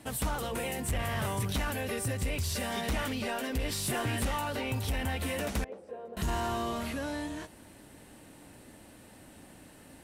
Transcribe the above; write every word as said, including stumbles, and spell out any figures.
I'm swallowing down to counter this addiction. You got me on a mission. Tell me, darling, can I get a break somehow? Could